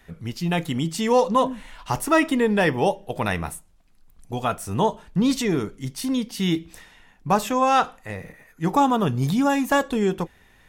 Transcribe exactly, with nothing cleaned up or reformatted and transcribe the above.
道なき道をの発売記念ライブを行います。ごがつのにじゅういちにち、場所は、えー、横浜のにぎわい座というと